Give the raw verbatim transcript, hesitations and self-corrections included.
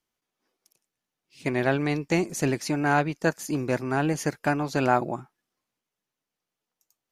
Generalmente selecciona hábitats invernales cercanos del agua.